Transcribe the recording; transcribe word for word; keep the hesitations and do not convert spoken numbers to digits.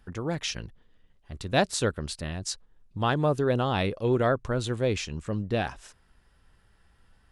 or direction, and to that circumstance my mother and I owed our preservation from death.